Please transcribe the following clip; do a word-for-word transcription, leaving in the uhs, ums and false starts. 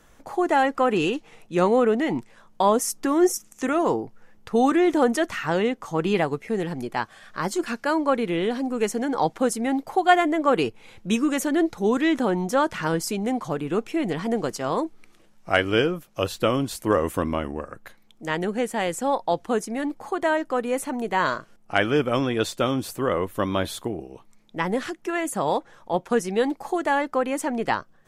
코 닿을 거리, 영어로는 a stone's throw, 돌을 던져 닿을 거리라고 표현을 합니다. 아주 가까운 거리를 한국에서는 엎어지면 코가 닿는 거리, 미국에서는 돌을 던져 닿을 수 있는 거리로 표현을 하는 거죠. I live a stone's throw from my work. 나는 회사에서 엎어지면 코 닿을 거리에 삽니다. I live only a stone's throw from my school. 나는 학교에서 엎어지면 코 닿을 거리에 삽니다.